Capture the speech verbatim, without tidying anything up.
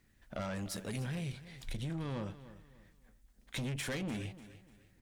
uh, and say, you know, hey, could you uh, could you train me?